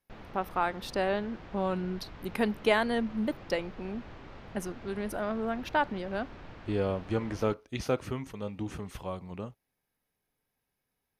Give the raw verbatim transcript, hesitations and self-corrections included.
ein paar Fragen stellen und ihr könnt gerne mitdenken. Also würden wir jetzt einmal so sagen, starten wir, oder? Ja, wir haben gesagt, ich sag fünf und dann du fünf Fragen, oder?